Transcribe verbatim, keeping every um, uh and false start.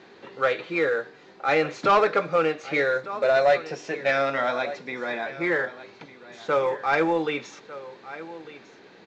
right here. I install the components here, but I like to sit down or I like to be right out here. So I will leave